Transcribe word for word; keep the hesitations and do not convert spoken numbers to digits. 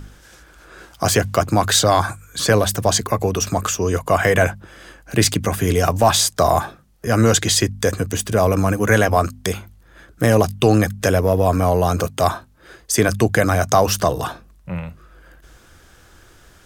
asiakkaat maksaa sellaista vakuutusmaksua, joka heidän riskiprofiiliaan vastaa. Ja myöskin sitten, että me pystytään olemaan niin kuin relevantti. Me ei olla tungetteleva, vaan me ollaan tota, siinä tukena ja taustalla. Mm.